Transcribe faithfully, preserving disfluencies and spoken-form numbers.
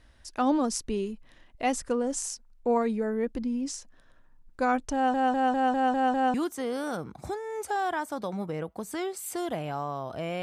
almost be Aeschylus or Euripides. 요즘 혼자라서 너무 외롭고 쓸쓸해요. 에